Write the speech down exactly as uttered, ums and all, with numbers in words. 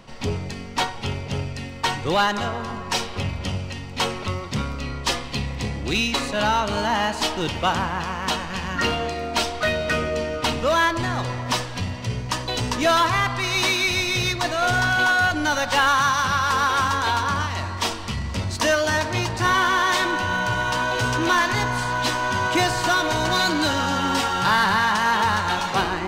Though I know we said our last goodbye, though I know you're happy with another guy, still every time my lips kiss someone new, I find